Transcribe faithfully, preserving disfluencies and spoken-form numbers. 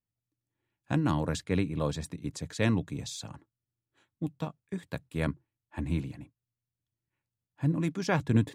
Hän naureskeli iloisesti itsekseen lukiessaan, mutta yhtäkkiä hän hiljeni. Hän oli pysähtynyt